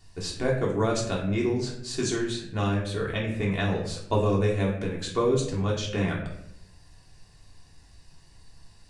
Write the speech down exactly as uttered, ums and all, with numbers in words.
a speck of rust on needles, scissors, knives, or anything else, although they have been exposed to much damp.